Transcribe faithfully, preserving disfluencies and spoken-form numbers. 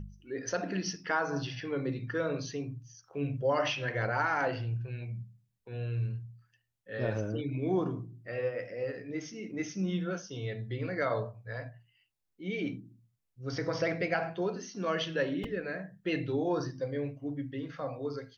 Sabe aqueles casas de filme americano, sem, com um Porsche na garagem, com, com é, Aham. sem muro? É, é nesse, nesse nível, assim, é bem legal, né? E você consegue pegar todo esse norte da ilha, né? P doze também é um clube bem famoso aqui